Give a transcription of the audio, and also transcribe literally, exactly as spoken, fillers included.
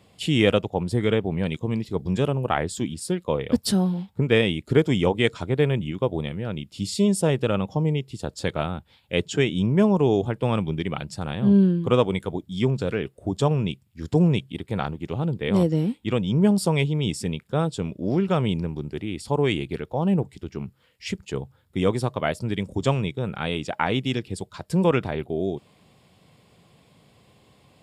키이에라도 검색을 해보면 이 커뮤니티가 문제라는 걸 알 수 있을 거예요. 그쵸. 근데 이 그래도 여기에 가게 되는 이유가 뭐냐면 이 디씨인사이드라는 커뮤니티 자체가 애초에 익명으로 활동하는 분들이 많잖아요. 음. 그러다 보니까 뭐 이용자를 고정닉, 유독닉 이렇게 나누기도 하는데요. 네네. 이런 익명성의 힘이 있으니까 좀 우울감이 있는 분들이 서로의 얘기를 꺼내놓기도 좀 쉽죠. 그 여기서 아까 말씀드린 고정닉은 아예 이제 아이디를 계속 같은 거를 달고